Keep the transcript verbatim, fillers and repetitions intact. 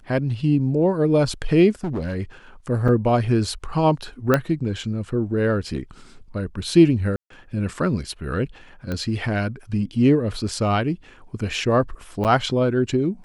Hadn't he more or less paved the way for her by his prompt recognition of her rarity, by preceding her in a friendly spirit, as he had the ear of society, with a sharp flashlight or two,